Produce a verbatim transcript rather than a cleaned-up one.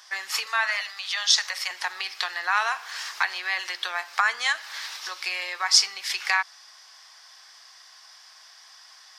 por encima del millón setecientas mil toneladas a nivel de toda España, lo que va a significar